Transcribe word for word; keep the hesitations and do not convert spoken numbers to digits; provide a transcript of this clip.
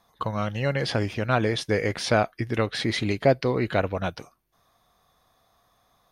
con aniones adicionales de hexahidroxisilicato y carbonato.